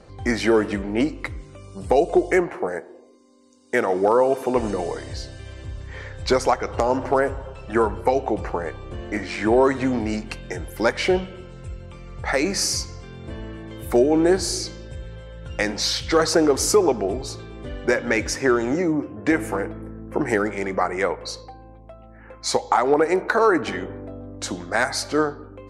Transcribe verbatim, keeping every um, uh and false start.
is your unique vocal imprint in a world full of noise. Just like a thumbprint, your vocal print is your unique inflection, pace, fullness, and stressing of syllables that makes hearing you different from hearing anybody else. So I want to encourage you to master